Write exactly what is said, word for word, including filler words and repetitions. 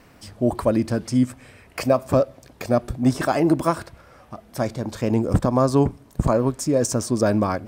hochqualitativ knapp, knapp nicht reingebracht. Zeigt er im Training öfter mal so. Fallrückzieher, ist das so sein Magen?